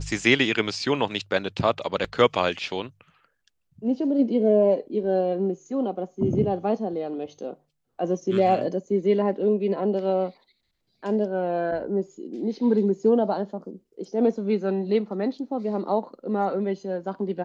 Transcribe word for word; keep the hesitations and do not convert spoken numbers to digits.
dass die Seele ihre Mission noch nicht beendet hat, aber der Körper halt schon. Nicht unbedingt ihre, ihre Mission, aber dass die Seele halt weiterlernen möchte. Also dass die, mhm. Lehr- dass die Seele halt irgendwie eine andere, andere Miss- nicht unbedingt Mission, aber einfach, ich stelle mir so wie so ein Leben von Menschen vor. Wir haben auch immer irgendwelche Sachen, die wir